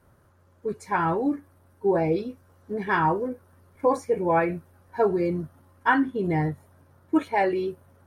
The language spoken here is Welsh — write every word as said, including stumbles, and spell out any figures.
Bwytäwr, Gweu, Nghawl, Rhoshirwaun, Hywyn, Anhunedd, Pwllheli,